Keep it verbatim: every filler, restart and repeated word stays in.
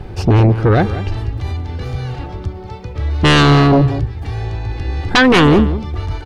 Is name correct? And her name